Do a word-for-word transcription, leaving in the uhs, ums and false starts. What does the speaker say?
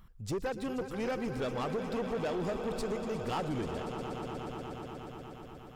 জেতার জন্য ক্রীড়াবিদরা মাদকদ্রব্য ব্যবহার করছে দেখলেই গা জ্বলে যায়।